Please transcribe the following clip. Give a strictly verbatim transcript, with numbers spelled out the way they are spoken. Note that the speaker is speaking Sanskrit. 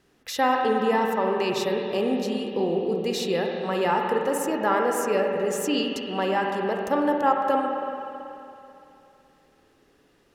क्षा इण्डिया फौण्डेशन् एन् जी ओ उद्दिश्य मया कृतस्य दानस्य रिसीट् मया किमर्थं न प्राप्तम्?